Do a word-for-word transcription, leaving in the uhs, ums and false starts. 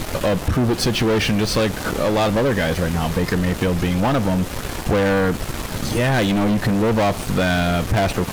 a prove-it situation just like a lot of other guys right now, Baker Mayfield being one of them, where, yeah, you know, you can live off the past